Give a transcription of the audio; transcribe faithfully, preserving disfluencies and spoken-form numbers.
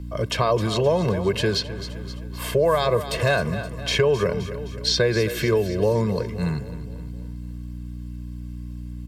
a child who's lonely, which is four out of ten children say they feel lonely. Mm.